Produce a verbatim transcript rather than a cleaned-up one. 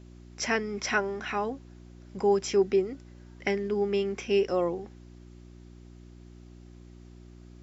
Chan Chang How, Goh Qiu Bin and Lu Ming Teh Earl